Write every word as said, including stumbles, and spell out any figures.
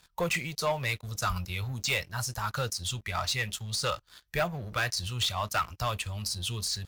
过去一周美股涨跌互见，纳斯达克指数表现出色，标普五百指数小涨，道琼指数持